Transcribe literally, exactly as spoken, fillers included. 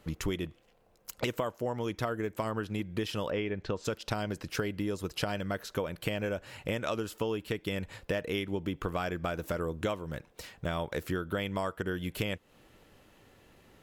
He tweeted, "If our formerly targeted farmers need additional aid until such time as the trade deals with China, Mexico, and Canada and others fully kick in, that aid will be provided by the federal government." Now, if you're a grain marketer, you can't